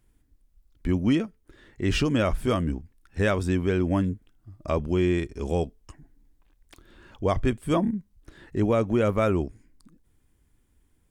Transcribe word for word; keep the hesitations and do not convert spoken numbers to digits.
Puis et chômer à ferme have the well one abwe rock war pep ferme et wa gwe avalo